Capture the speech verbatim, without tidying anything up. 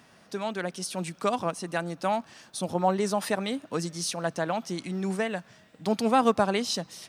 de la question du corps ces derniers temps, son roman Les Enfermés aux éditions La Talente et une nouvelle dont on va reparler